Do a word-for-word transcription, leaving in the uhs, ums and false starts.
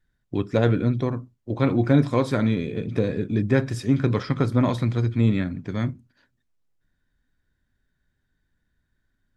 وتلعب الانتر، وكان وكانت خلاص يعني، انت الدقيقه تسعين كانت برشلونه كسبانه اصلا ثلاثة اتنين، يعني انت فاهم.